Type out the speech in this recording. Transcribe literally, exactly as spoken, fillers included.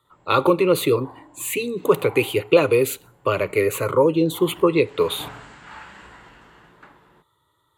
A continuación, cinco estrategias claves para que desarrollen sus proyectos.